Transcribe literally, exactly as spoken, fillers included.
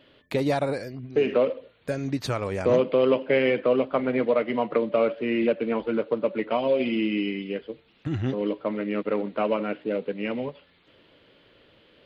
que ya sí, todo, te han dicho algo ya, todo, ¿no? Todos los que todos los que han venido por aquí me han preguntado a ver si ya teníamos el descuento aplicado y eso. Uh-huh. Todos los que han venido preguntaban a ver si ya lo teníamos.